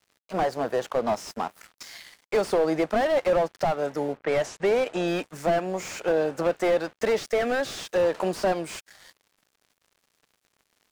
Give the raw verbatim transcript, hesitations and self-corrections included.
mais uma vez com o nosso semáforo. Eu sou a Lídia Pereira, eurodeputada do P S D, e vamos uh, debater três temas. Uh, começamos